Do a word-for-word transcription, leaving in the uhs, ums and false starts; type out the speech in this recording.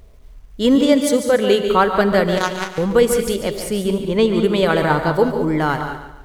Indian super league கால்பந்து அணியான Mumbai city F சி-யின் இணை உரிமையாளராகவும் உள்ளார்.